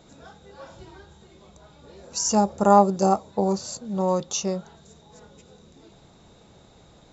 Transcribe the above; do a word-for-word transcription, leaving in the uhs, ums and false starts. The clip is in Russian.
вся правда о с ночи